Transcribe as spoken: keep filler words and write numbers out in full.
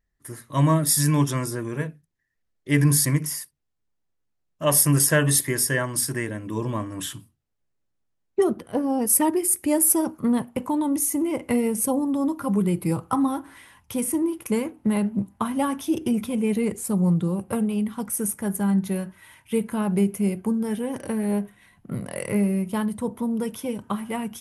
Ama sizin hocanıza göre Adam Smith aslında serbest piyasa yanlısı değil. Yani doğru mu anlamışım? Yok, e, serbest piyasa e, ekonomisini e, savunduğunu kabul ediyor ama kesinlikle e, ahlaki ilkeleri savunduğu, örneğin haksız kazancı, rekabeti, bunları e, e, yani toplumdaki ahlaki